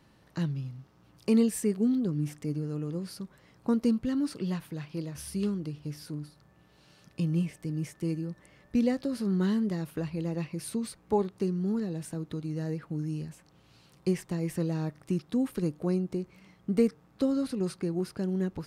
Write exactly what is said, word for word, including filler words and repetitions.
Amén. En el segundo misterio doloroso contemplamos la flagelación de Jesús. En este misterio, Pilatos manda a flagelar a Jesús por temor a las autoridades judías. Esta es la actitud frecuente de todos los que buscan una